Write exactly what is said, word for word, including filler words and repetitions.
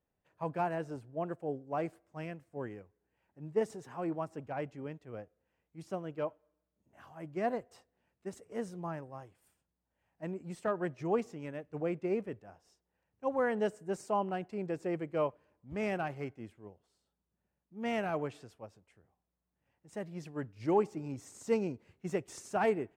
how God has this wonderful life planned for you. And this is how He wants to guide you into it. You suddenly go, now I get it. This is my life. And you start rejoicing in it the way David does. Nowhere in this, this Psalm nineteen does David go, man, I hate these rules. Man, I wish this wasn't true. Instead, he's rejoicing, he's singing, he's excited.